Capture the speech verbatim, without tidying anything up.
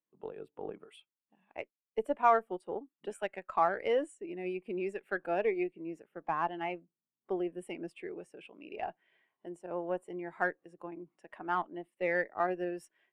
as believers. I, it's a powerful tool, just like a car is. You know, you can use it for good or you can use it for bad. And I believe the same is true with social media. And so what's in your heart is going to come out. And if there are those